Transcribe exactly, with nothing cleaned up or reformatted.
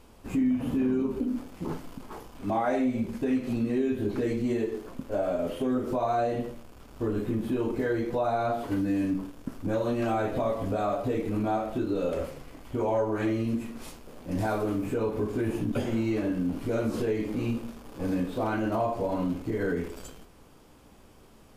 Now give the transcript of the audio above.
choose to. My thinking is that they get uh, certified for the concealed carry class, and then Melanie and I talked about taking them out to the to our range and having them show proficiency and gun safety, and then signing off on them to carry.